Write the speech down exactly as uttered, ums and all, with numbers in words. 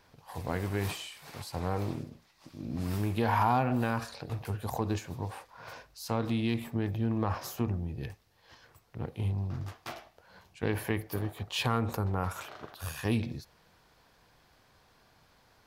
خب اگه بهش مثلا میگه هر نخل اینطور که خودش میگفت سالی یک میلیون محصول میده، این جای فکر داره که چند تا نخل بود. خیلی